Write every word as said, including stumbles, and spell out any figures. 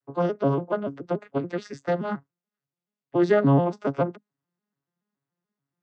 Sobre todo cuando te toque cualquier sistema, pues ya no está tanto